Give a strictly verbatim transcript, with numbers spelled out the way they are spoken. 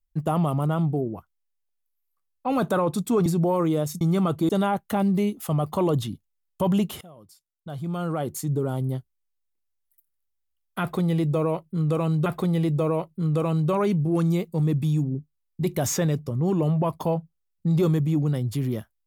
nta ama ama na mba ụwa. Ọ nwetara ọtụtụ ezigbo ọrụ ya site nye maka site n'aka ndị pharmacology, public health na human rights doro anya. Akụnyelidọrọ ndọrọ akụnyelidọrọ ndọrọ ndọrọ ịbụ onye omebe iwu dịka senetọ n'ụlọ mgbakọ ndị omebe iwu Naịjirịa.